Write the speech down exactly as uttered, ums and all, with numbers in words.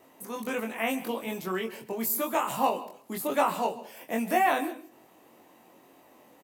a little bit of an ankle injury, but we still got hope. We still got hope. And then